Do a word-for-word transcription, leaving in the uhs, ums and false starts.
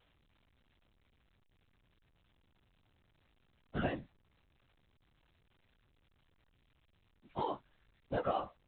はい。あ、なんか、